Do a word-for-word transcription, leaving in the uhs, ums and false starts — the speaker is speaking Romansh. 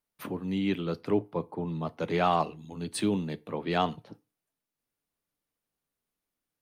furnir la truppa cun material, muniziun e proviant.